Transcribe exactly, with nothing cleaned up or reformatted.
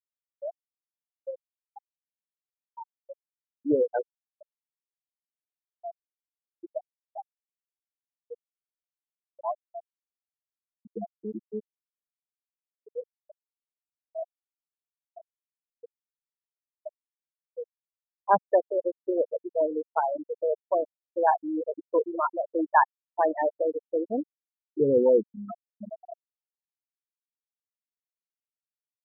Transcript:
Yeah. After the spirit that you only find at the point that you that you thought you might not be that find outside of prison. Yeah, right.